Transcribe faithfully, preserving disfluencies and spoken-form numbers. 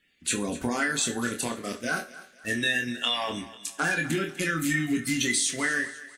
Terrell Pryor, so we're going to talk about that. And then um, I had a good interview with D J Swearing